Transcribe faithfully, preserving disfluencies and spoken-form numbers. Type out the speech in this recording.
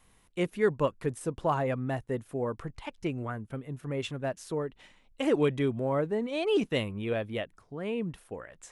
If your book could supply a method for protecting one from information of that sort, it would do more than anything you have yet claimed for it.